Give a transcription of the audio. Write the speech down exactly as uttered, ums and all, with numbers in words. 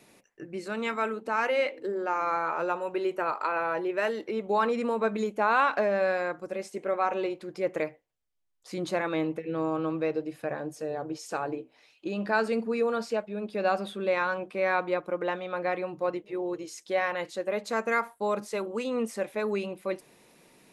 Bisogna valutare la, la mobilità. A livelli buoni di mobilità, eh, potresti provarli tutti e tre. Sinceramente, no- non vedo differenze abissali. In caso in cui uno sia più inchiodato sulle anche, abbia problemi magari un po' di più di schiena, eccetera, eccetera, forse windsurf e wingfoil